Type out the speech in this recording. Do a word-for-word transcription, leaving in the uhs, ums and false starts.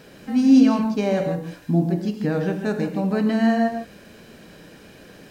Vie entière, mon petit cœur, je ferai ton bonheur.